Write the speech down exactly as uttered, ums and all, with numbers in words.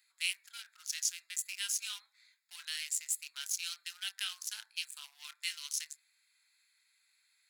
dentro del proceso de investigación por la desestimación de una causa en favor de dos ex